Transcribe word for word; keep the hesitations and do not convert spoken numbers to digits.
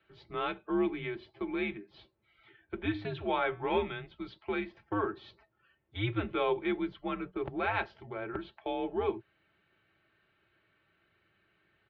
It's not earliest to latest. This is why Romans was placed first, even though it was one of the last letters Paul wrote.